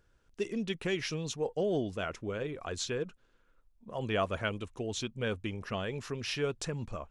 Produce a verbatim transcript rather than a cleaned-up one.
"The indications were all that way," I said. "On the other hand, of course, it may have been crying from sheer temper."